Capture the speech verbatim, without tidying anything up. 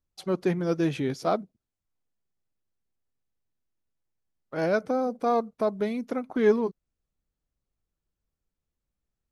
eu termino a D G, sabe? É, tá, tá, tá bem tranquilo.